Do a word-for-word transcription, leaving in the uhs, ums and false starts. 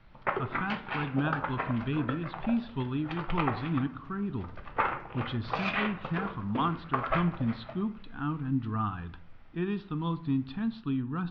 A fat, phlegmatic-looking baby is peacefully reposing in a cradle, which is simply half a monster pumpkin scooped out and dried. It is the most intensely restful